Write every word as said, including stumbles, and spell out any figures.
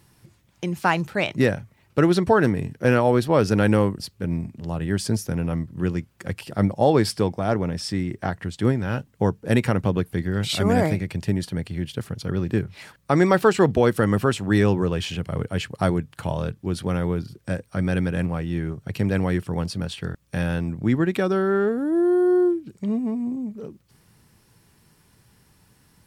in fine print. Yeah. But it was important to me, and it always was. And I know it's been a lot of years since then, and I'm really, I, I'm always still glad when I see actors doing that, or any kind of public figure. Sure. I mean, I think it continues to make a huge difference. I really do. I mean, my first real boyfriend, my first real relationship, I would, I, sh- I would call it, was when I was, at, I met him at N Y U. I came to N Y U for one semester, and we were together mm,